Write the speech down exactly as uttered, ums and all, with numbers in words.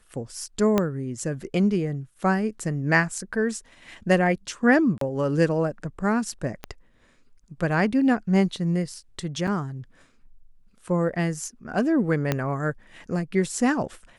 frightful stories of Indian fights and massacres that I tremble a little at the prospect. But I do not mention this to John, for as other women are, like yourself,